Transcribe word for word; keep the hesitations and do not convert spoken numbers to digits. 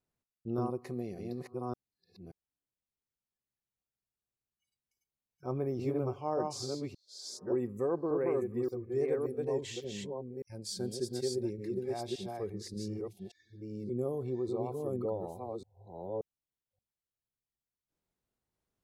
Narkamea. How many human hearts reverberated with a bit of emotion and sensitivity and compassion for his need. You know, he was offered Gaul.